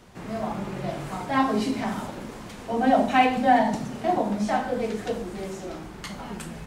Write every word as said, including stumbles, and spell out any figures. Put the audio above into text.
没有网络对不对？好，大家回去看好了。我们有拍一段，哎，我们下课可以克服这些事吗？